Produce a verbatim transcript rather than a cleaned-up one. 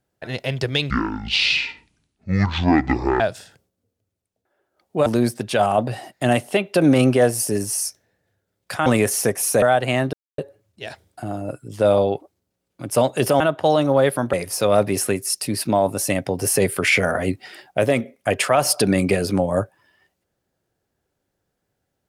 and, and Dominguez. Who would you rather have? Well, lose the job, and I think Dominguez is kindly a six right handed. Yeah. Uh, though it's all, it's only kind of pulling away from Brave, so obviously it's too small of a sample to say for sure. I I think I trust Dominguez more.